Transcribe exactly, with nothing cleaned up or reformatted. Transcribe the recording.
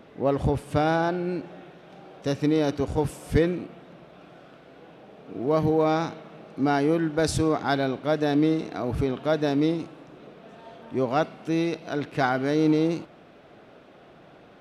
والخفان تثنية خف، وهو ما يلبس على القدم أو في القدم يغطي الكعبين